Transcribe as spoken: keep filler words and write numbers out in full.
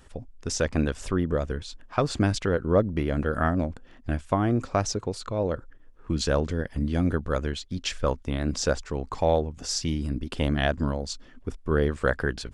the second of three brothers, housemaster at Rugby under Arnold, and a fine classical scholar, whose elder and younger brothers each felt the ancestral call of the sea and became admirals with brave records of